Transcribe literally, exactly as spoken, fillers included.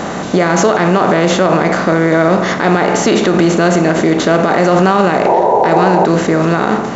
yeah, so I'm not very sure of my career. I might switch to business in the future, but as of now, like, I want to do film lah.